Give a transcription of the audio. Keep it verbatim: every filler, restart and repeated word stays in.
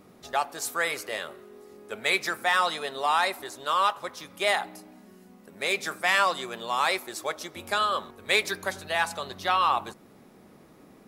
Got this phrase down. The major value in life is not what you get. The major value in life is what you become. The major question to ask on the job is,